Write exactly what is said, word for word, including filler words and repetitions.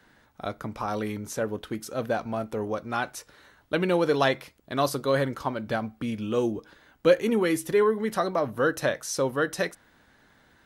uh, compiling several tweaks of that month or whatnot. Let me know what they like, and also go ahead and comment down below. But anyways, today we're going to be talking about Vertex. So Vertex